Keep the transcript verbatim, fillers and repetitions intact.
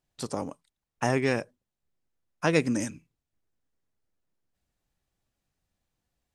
تطعم. حاجة حاجة جنان.